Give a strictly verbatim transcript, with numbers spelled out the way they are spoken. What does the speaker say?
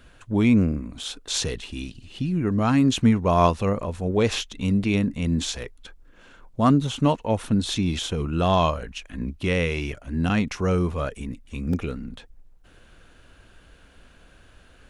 "Wings," said he. "He reminds me rather of a West Indian insect. One does not often see so large and gay a night rover in England."